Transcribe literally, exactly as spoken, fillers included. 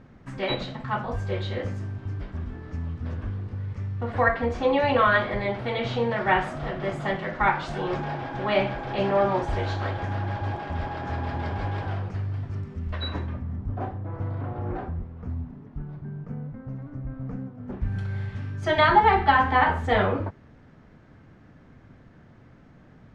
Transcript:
stitch, a couple stitches, before continuing on and then finishing the rest of this center crotch seam with a normal stitch length. So now that I've got that sewn,